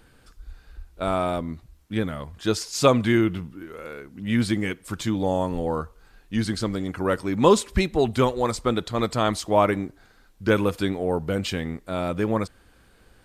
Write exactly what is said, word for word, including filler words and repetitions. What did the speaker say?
um, you know, just some dude uh, using it for too long or using something incorrectly. Most people don't want to spend a ton of time squatting, deadlifting, or benching. Uh, they want to